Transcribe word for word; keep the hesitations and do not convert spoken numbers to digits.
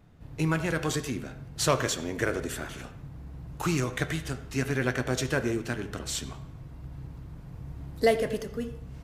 In maniera positiva. So che sono in grado di farlo. Qui ho capito di avere la capacità di aiutare il prossimo. L'hai capito qui?